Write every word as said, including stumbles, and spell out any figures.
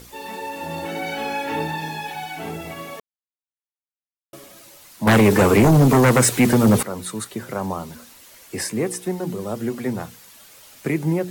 Марья Гавриловна была воспитана на французских романах и, следственно, была влюблена. Предмет